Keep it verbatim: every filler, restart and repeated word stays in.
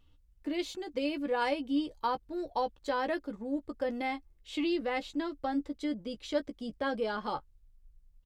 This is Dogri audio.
कृश्ण देव राय गी आपूं औपचारक रूप कन्नै श्री वैश्णव पंथ च दीक्षत कीता गेआ हा।